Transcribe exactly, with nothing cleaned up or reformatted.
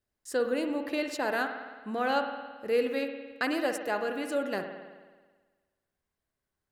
सगळीं मुखेल शारां मळब, रेल्वे आनी रस्त्यावरवीं जोडल्यांत.